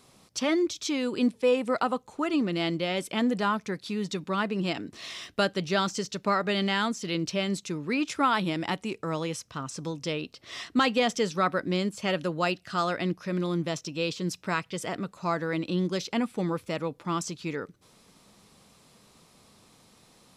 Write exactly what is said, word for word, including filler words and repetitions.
ten to two in favor of acquitting Menendez and the doctor accused of bribing him. But the Justice Department announced it intends to retry him at the earliest possible date. My guest is Robert Mintz, head of the White Collar and Criminal Investigations practice at McCarter and English and a former federal prosecutor.